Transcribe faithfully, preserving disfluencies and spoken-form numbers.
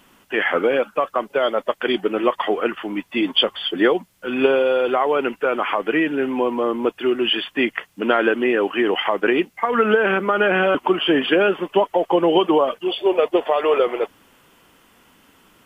هذايا الطاقم تاعنا تقريبا نلقحوا ألف ومئتين شخص في اليوم. العوانم تاعنا حاضرين، المترولوجيستيك من عالميه وغيره حاضرين. حول الله معناها كل شيء جاهز. نتوقع كونوا غدوه يوصلوا لنا الدفعه الاولى من